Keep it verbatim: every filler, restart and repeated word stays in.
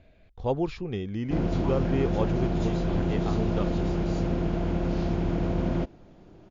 খবর শুনে লিলির জোগাল পেয়ে অজয়ের চোখে আনন্দাশ্রু।